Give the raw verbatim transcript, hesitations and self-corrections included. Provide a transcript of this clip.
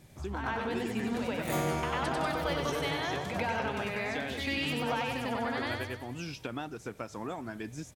Eyewitness season with Wayfair. Outdoor inflatable Santa, got it on Wayfair. Trees, lights and ornaments. On avait répondu justement de cette façon-là. On avait dit